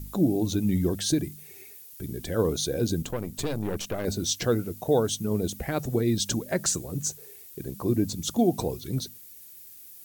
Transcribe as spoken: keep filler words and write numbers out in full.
schools in New York City. Pignataro says in twenty ten, the Archdiocese charted a course known as Pathways to Excellence. It included some school closings.